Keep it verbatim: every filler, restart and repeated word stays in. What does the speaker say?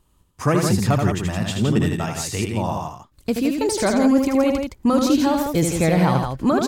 Price and coverage match limited by state law. If you've been struggling with your weight, Mochi Health is here to help. Mochi